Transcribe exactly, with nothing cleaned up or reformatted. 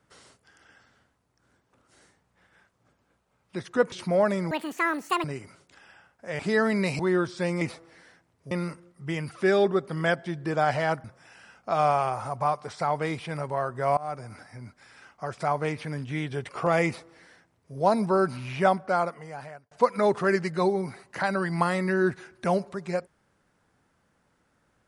The script this morning was in Psalm seventy. And hearing the we were singing, in being filled with the message that I had uh, about the salvation of our God and, and our salvation in Jesus Christ, one verse jumped out at me. I had footnotes ready to go, kind of reminders. Don't forget.